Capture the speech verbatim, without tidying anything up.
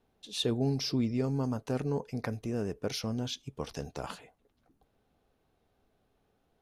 según su idioma materno en cantidad de personas y porcentaje.